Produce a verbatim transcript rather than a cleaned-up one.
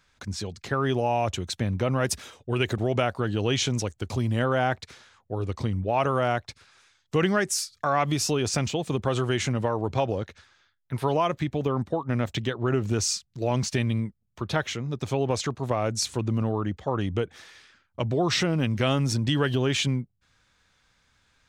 concealed carry law to expand gun rights, or they could roll back regulations like the Clean Air Act or the Clean Water Act. Voting rights are obviously essential for the preservation of our republic. And for a lot of people, they're important enough to get rid of this longstanding protection that the filibuster provides for the minority party. But abortion and guns and deregulation,